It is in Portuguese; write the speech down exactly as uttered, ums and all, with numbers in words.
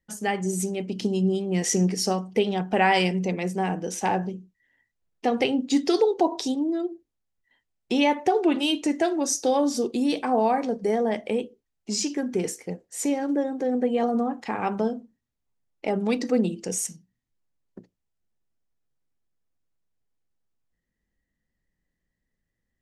cidadezinha pequenininha, assim, que só tem a praia, não tem mais nada, sabe? Então tem de tudo um pouquinho. E é tão bonito e tão gostoso. E a orla dela é gigantesca. Você anda, anda, anda e ela não acaba. É muito bonito, assim.